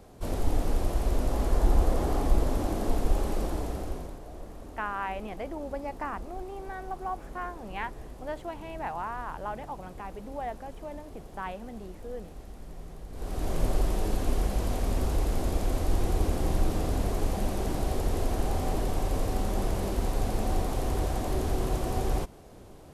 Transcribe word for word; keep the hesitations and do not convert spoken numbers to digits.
กายเนี่ยได้ดูบรรยากาศนู่นนี่นั่นรอบๆข้างอย่างเงี้ยมันก็ช่วยให้แบบว่าเราได้ออกกำลังกายไปด้วยแล้วก็ช่วยเรื่องจิตใจให้มันดีขึ้น